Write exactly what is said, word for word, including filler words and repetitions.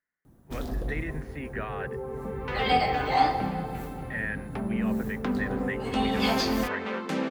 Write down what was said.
But they didn't see God. And we often make the same mistake.